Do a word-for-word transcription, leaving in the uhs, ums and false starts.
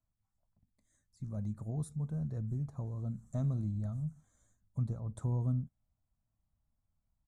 Sie war die Großmutter der Bildhauerin Emily Young und der Autorin